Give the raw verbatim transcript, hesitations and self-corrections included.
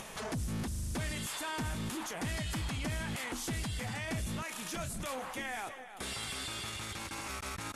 When it's time, put your hands in the air and shake your ass like you just don't care.